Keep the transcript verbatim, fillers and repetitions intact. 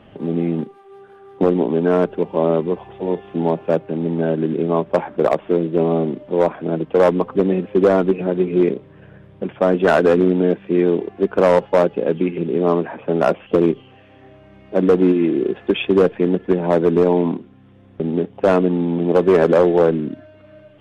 المؤمنين والمؤمنات وبالخصوص مواساة منا للإمام صاحب العصر والزمان، روحنا لتراب مقدمه الفداء بهذه الفاجعة الأليمة في ذكرى وفاة أبيه الإمام الحسن العسكري الذي استشهد في مثل هذا اليوم من الثامن من ربيع الأول